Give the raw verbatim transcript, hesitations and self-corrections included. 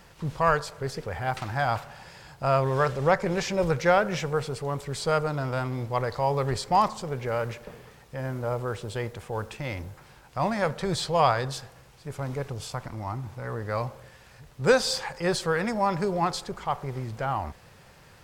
two parts, basically half and half. Uh, the recognition of the judge, verses one through seven, and then what I call the response to the judge in uh, verses eight to fourteen. I only have two slides. See if I can get to the second one. There we go. This is for anyone who wants to copy these down.